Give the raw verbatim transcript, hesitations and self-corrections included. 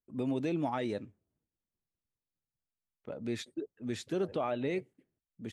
بموديل معين، فبيشترطوا عليك